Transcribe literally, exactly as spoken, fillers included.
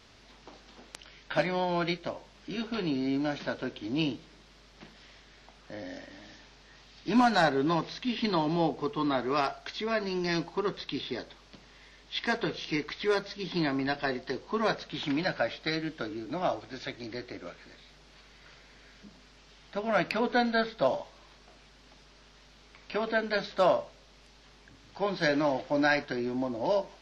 仮守りというふうに言いましたときに、えー、今なるの月日の思うことなるは、口は人間心月日やと。しかと聞け、口は月日が皆借りて、心は月日皆貸しているというのがお筆先に出ているわけです。ところが経典ですと、経典ですと、今世の行いというものを